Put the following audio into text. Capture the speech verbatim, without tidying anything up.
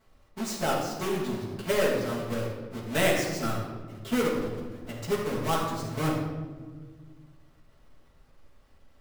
We stop stages and carriages on the way with masks on and kill them and take their watches and run.